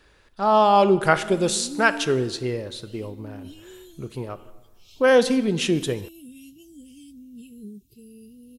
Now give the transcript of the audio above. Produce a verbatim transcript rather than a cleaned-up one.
Ah, Lukashka the Snatcher is here, said the old man, looking up. Where's he been shooting?